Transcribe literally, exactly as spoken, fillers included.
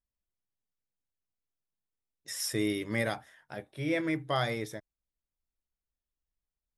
Sí, mira, aquí en mi país,